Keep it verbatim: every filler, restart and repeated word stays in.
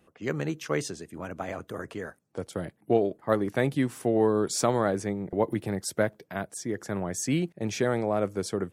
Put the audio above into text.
You have many choices if you want to buy outdoor gear. That's right. Well, Harley, thank you for summarizing what we can expect at C X N Y C and sharing a lot of the sort of